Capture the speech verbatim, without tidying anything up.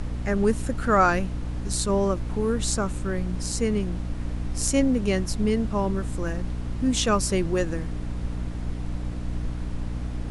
And with the cry, the soul of poor suffering, sinning, sinned against Min Palmer fled, who shall say whither?